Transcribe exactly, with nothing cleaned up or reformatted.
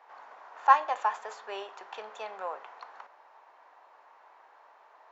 Find the fastest way to Kim Tian Road.